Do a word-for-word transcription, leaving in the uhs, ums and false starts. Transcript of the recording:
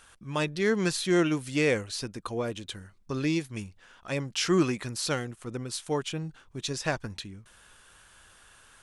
My dear Monsieur Louvière, said the coadjutor, believe me, I am truly concerned for the misfortune which has happened to you.